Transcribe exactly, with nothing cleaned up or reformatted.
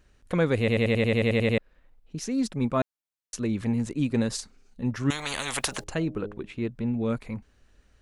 Come over here. He seized me by the sleeve in his eagerness and drew me over to the table at which he had been working.